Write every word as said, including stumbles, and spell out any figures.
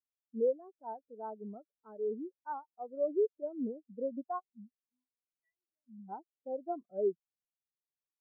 मेलाकार्ट रागमक आरोही आ अवरोही क्रम में दृढ़ता सरगम अछि।